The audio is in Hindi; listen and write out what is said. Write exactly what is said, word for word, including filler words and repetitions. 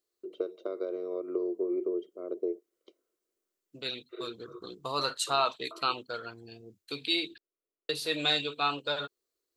कुछ अच्छा करें और लोगों को भी रोजगार दें। बिल्कुल, बिल्कुल। बहुत अच्छा आप एक काम कर रहे हैं, क्योंकि जैसे मैं जो काम कर